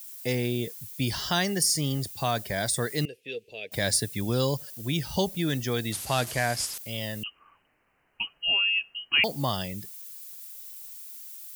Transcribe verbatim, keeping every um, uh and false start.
a behind-the-scenes podcast, or in-the-field podcast, if you will. We hope you enjoy these podcasts, and don't mind